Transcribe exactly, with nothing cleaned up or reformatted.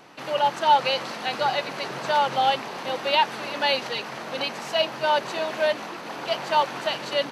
All our targets and got everything to Childline, it'll be absolutely amazing. We need to safeguard children, get child protection.